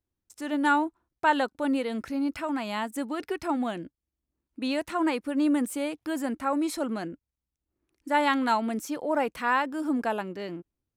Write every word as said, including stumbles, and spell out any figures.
रेस्टुरेन्टाव पालक पनीर ओंख्रिनि थावनाया जोबोद गोथावमोन। बेयो थावनायफोरनि मोनसे गोजोनथाव मिसलमोन, जाय आंनाव मोनसे अरायथा गोहोम गालांदों।